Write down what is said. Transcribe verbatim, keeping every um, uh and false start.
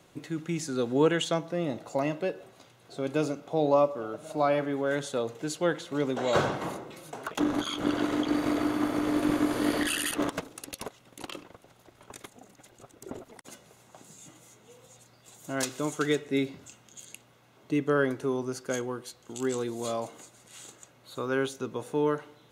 two pieces of wood or something and clamp it so it doesn't pull up or fly everywhere. So this works really well. Alright, don't forget the deburring tool. This guy works really well. So there's the before.